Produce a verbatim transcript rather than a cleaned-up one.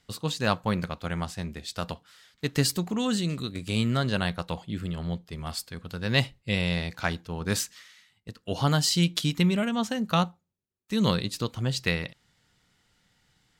少しでアポイントが取れませんでしたと。で、テストクロージングが原因なんじゃないかというふうに思っています。ということでね、えー、回答です。えっと、お話聞いてみられませんかっていうのを一度試して